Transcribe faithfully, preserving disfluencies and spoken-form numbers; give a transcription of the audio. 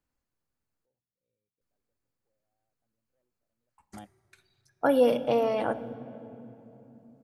Oye, eh,